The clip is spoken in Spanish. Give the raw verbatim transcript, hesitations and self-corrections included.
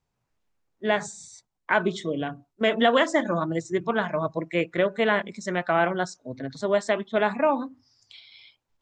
Las habichuelas. Me- la voy a hacer roja, me decidí por las rojas porque creo que, la, que se me acabaron las otras. Entonces voy a hacer habichuelas rojas